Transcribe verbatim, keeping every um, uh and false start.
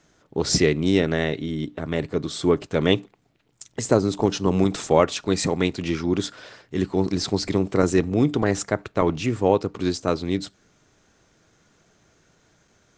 Oceania, né, e América do Sul aqui também. Estados Unidos continua muito forte com esse aumento de juros. Ele, eles conseguiram trazer muito mais capital de volta para os Estados Unidos